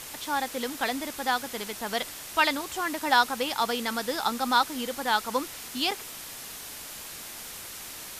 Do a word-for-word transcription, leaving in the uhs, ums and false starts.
கலாச்சாரத்திலும் கலந்திருப்பதாக தெரிவித்த அவர், பல நூற்றாண்டுகளாகவே அவை நமது அங்கமாக இருப்பதாகவும் இயற்கை